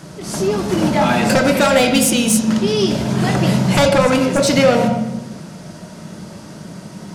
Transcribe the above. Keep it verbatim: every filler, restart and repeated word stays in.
Kobe found A B Cs. Hey Kobe, what you doing?